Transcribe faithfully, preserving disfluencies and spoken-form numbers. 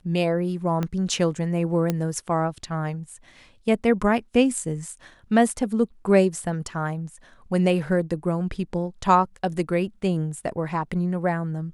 Merry, romping children they were in those far-off times, yet their bright faces must have looked grave sometimes when they heard the grown people talk of the great things that were happening around them